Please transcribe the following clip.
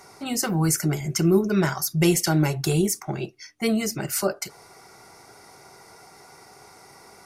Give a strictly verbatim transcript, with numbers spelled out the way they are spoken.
Use a voice command to move the mouse based on my gaze point, then use my foot to